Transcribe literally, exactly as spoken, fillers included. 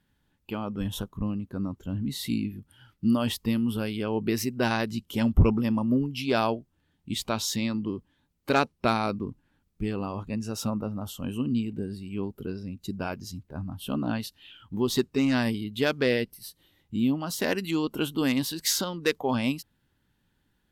que é uma doença crônica não transmissível. Nós temos aí a obesidade, que é um problema mundial, está sendo tratado pela Organização das Nações Unidas e outras entidades internacionais. Você tem aí diabetes e uma série de outras doenças que são decorrentes